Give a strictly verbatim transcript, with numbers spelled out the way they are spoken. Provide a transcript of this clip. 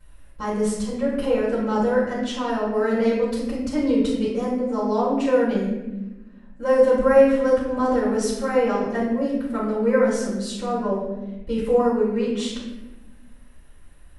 By this tender care, the mother and child were enabled to continue to the end of the long journey, though the brave little mother was frail and weak from the wearisome struggle before we reached